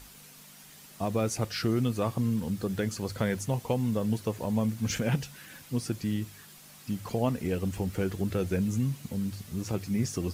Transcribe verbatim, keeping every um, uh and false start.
Aber es hat schöne Sachen und dann denkst du, was kann jetzt noch kommen? Dann musst du auf einmal mit dem Schwert musst du die, die Kornähren vom Feld runtersensen und das ist halt die nächste